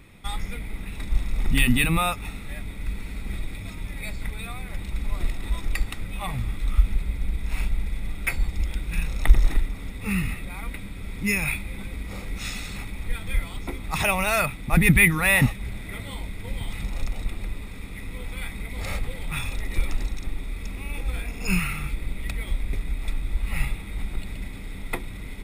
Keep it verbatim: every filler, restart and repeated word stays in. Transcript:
Austin? Yeah, get him up. Yeah. You got squid on or what? Oh. Got him? Yeah. Yeah, there, Austin. I don't know. Might be a big red. Come on, pull on. You pull back. Come on, pull on. There you go. Pull back. Keep going.